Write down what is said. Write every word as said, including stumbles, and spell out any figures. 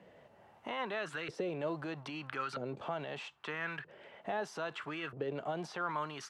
And as they say, no good deed goes unpunished, and as such, we have been unceremoniously